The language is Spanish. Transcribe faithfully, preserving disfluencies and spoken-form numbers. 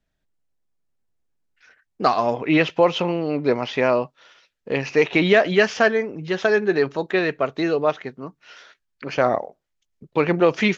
No, eSports son demasiado. Este, es que ya, ya salen, ya salen del enfoque de partido básquet, ¿no? O sea, por ejemplo, Fi-